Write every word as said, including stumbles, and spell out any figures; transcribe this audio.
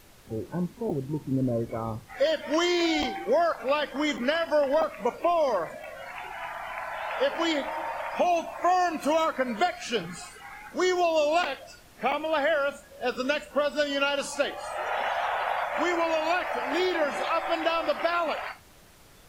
and forward-looking America. If we work like we've never worked before, if we hold firm to our convictions, we will elect Kamala Harris as the next President of the United States. We will elect leaders up and down the ballot